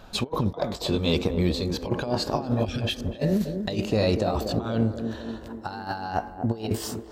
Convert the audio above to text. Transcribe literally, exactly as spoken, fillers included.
So welcome back to the Meerkat Musings podcast. I'm your host Ben, aka Daft Moan, uh, with